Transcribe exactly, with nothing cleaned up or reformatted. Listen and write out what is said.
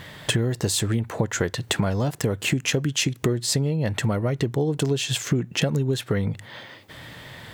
To earth, a serene portrait. To my left, there are cute chubby-cheeked birds singing, and to my right, a bowl of delicious fruit gently whispering,